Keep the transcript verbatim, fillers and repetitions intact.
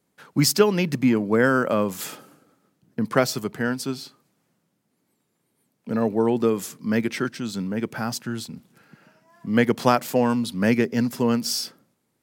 We still need to be aware of impressive appearances in our world of mega churches and mega pastors and mega platforms, mega influence.